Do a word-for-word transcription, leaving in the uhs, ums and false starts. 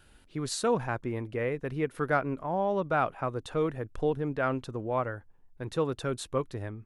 He was so happy and gay that he had forgotten all about how the toad had pulled him down to the water, until the toad spoke to him.